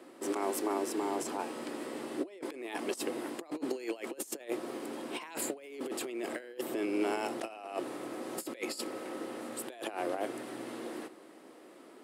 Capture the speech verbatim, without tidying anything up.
miles, miles, miles high. Way up in the atmosphere. Probably, like, let's say, halfway between the Earth and uh, uh, space. It's that high, right?